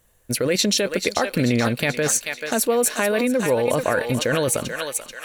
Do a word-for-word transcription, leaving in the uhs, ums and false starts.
relationship with the art community on campus, as well as highlighting the role of art in journalism.